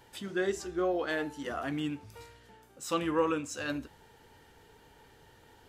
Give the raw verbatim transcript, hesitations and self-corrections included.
a few days ago, and yeah, I mean, Sonny Rollins and